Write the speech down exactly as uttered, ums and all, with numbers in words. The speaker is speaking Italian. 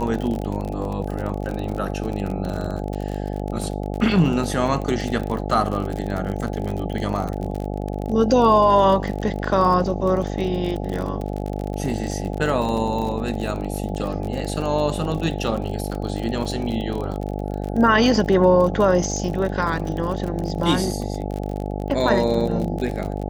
muove tutto quando proviamo a prendere in braccio, quindi non, non, non siamo manco riusciti a portarlo al veterinario, infatti abbiamo dovuto chiamarlo. Madò, che peccato, povero figlio. Sì, sì, sì, però vediamo in questi giorni. Eh, sono, sono due giorni che sta così, vediamo se migliora. Ma io sapevo tu avessi due cani, no? Se non mi sbaglio. Sì, sì, sì. E quale? Ho due cani.